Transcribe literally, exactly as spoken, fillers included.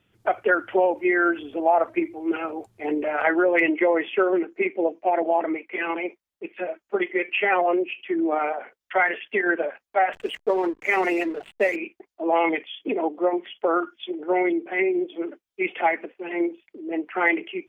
up there twelve years, as a lot of people know, and uh, I really enjoy serving the people of Pottawatomie County. It's a pretty good challenge to uh, try to steer the fastest growing county in the state along its, you know, growth spurts and growing pains and these type of things, and then trying to keep